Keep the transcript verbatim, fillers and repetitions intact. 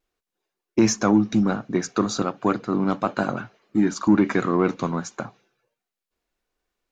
Esta última destroza la puerta de una patada y descubre que Roberto no está.